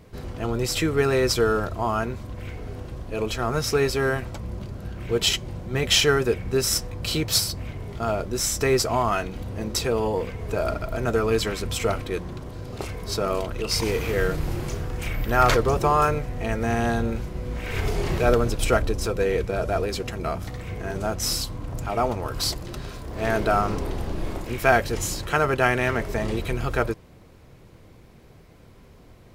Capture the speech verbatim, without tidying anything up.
And when these two relays are on, it'll turn on this laser, which makes sure that this keeps, uh, this stays on until the, another laser is obstructed. So you'll see it here. Now they're both on, and then the other one's obstructed, so they the, that laser turned off. And that's how that one works. And um, in fact, it's kind of a dynamic thing. You can hook up